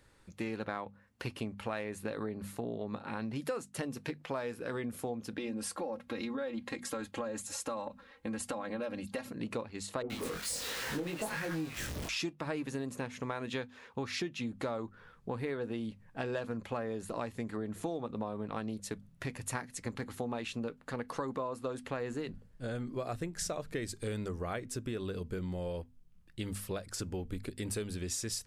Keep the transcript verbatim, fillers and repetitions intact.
deal about picking players that are in form, and he does tend to pick players that are in form to be in the squad, but he rarely picks those players to start in the starting eleven. He's definitely got his favourites. I mean, is that how you should behave as an international manager, or should you go, well, here are the eleven players that I think are in form at the moment, I need to pick a tactic and pick a formation that kind of crowbars those players in? Um, well, I think Southgate's earned the right to be a little bit more inflexible in terms of his system.